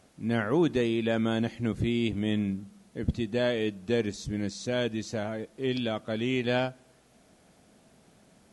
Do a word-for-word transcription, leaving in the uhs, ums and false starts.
نعود إلى ما نحن فيه من ابتداء الدرس من السادسة إلا قليلا